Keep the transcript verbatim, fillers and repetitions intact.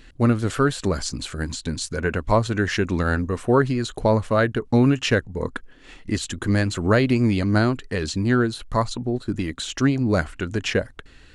One of the first lessons, for instance, that a depositor should learn before he is qualified to own a checkbook is to commence writing the amount as near as possible to the extreme left of the check.